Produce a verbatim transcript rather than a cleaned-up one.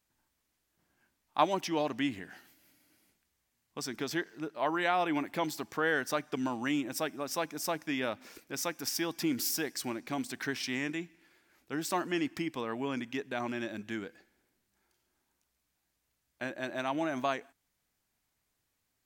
I want you all to be here. Listen, because here our reality when it comes to prayer, it's like the Marine. It's like it's like it's like the uh, it's like the SEAL Team Six when it comes to Christianity. There just aren't many people that are willing to get down in it and do it. And, and, and I want to invite